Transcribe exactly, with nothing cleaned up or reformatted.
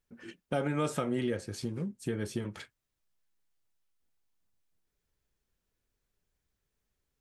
Las mismas familias y así, ¿no? Sí, de siempre.